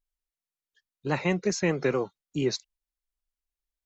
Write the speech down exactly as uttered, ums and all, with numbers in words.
La gente se enteró y